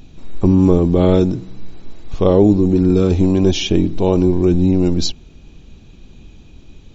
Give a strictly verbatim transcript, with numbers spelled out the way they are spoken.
أما بعد فأعوذ بالله من الشيطان الرجيم بسم